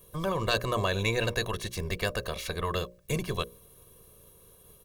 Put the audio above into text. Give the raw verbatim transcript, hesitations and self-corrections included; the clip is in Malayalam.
ഞങ്ങൾ ഉണ്ടാക്കുന്ന മലിനീകരണത്തെക്കുറിച്ച് ചിന്തിക്കാത്ത കർഷകരോട് എനിക്ക്